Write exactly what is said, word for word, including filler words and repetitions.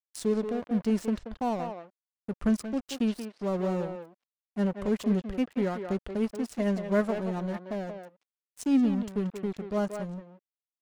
suitable and decent to follow, the principal chiefs arose, and approaching the patriarch, they placed his hands reverently on their heads, seeming to entreat a blessing.